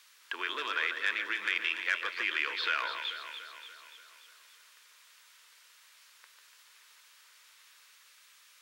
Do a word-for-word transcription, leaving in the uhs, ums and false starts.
to eliminate any remaining epithelial cells.